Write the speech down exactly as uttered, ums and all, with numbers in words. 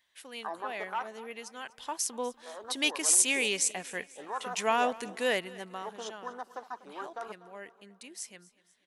Fully inquire whether it is not possible to make a serious effort to draw out the good in the Mahjong and help him or induce him